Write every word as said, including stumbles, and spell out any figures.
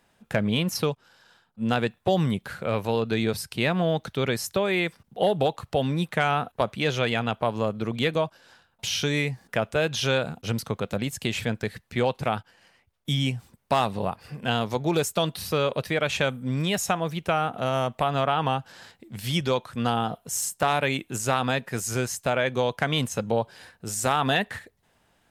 kamieńcu. Nawet pomnik Wolodajowskiemu, który stoi obok pomnika papieża Jana Pawła drugiego przy katedrze rzymskokatolickiej świętych Piotra i Pawła. W ogóle stąd otwiera się niesamowita panorama, widok na stary zamek z starego kamieńca, bo zamek